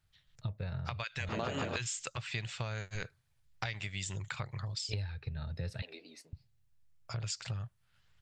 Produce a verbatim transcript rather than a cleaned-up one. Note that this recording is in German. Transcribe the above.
Aber, Aber der Mann ja. ist auf jeden Fall eingewiesen im Krankenhaus. Ja, genau, der ist eingewiesen. Alles klar.